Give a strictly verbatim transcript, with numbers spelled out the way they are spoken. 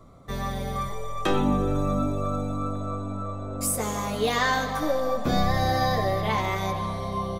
Sayangku berani